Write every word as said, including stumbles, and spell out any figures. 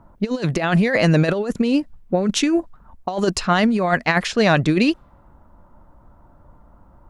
You'll live down here in the middle with me, won't you? All the time you aren't actually on duty?